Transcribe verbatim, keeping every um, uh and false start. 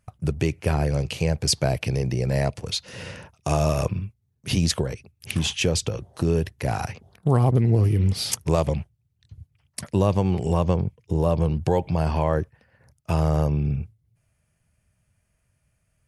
the big guy on campus back in Indianapolis. Um, he's great. He's just a good guy. Robin Williams. Love him. Love him, love him, love him. Broke my heart. Um,